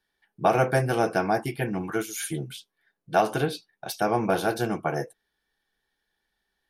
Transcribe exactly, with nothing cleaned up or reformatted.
Va reprendre la temàtica en nombrosos films; d'altres estaven basats en operetes.